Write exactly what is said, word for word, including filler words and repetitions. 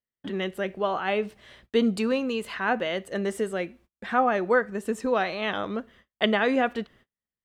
And it's like, well, I've been doing these habits and this is like how I work. This is who I am. And now you have to